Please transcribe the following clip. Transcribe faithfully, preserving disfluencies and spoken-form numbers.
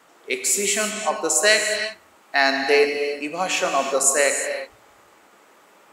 excision of the sac and then eversion of the sac